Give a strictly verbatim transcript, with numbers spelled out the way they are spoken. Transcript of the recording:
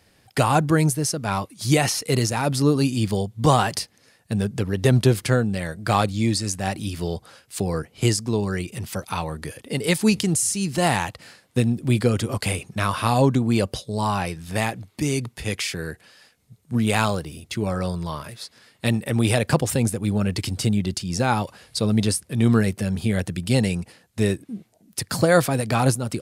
God brings this about. Yes, it is absolutely evil, but, and the, the redemptive turn there, God uses that evil for his glory and for our good. And if we can see that, then we go to, okay, now how do we apply that big picture reality to our own lives? And and we had a couple things that we wanted to continue to tease out. So let me just enumerate them here at the beginning. The, to clarify that God is not the